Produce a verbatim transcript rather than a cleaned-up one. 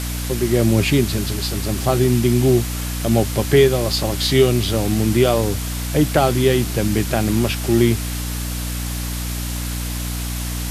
diguem-ho així, sense que se'ns enfadin ningú, amb el paper de les seleccions al Mundial a Itàlia i també tant en masculí